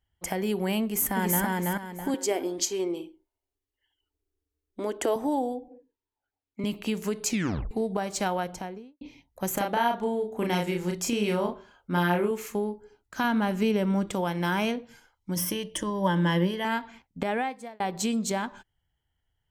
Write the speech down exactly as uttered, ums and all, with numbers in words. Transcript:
watalii wengi sana, sana kuja nchini. Mto huu ni kivutio kubwa cha watalii kwa sababu kuna vivutio maarufu kama vile mto wa Nile, msitu wa Marira, daraja la Jinja